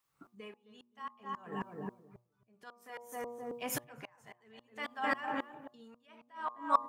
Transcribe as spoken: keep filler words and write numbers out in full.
debilita el dólar. Entonces, eso es lo que hace, debilita el dólar, inyecta un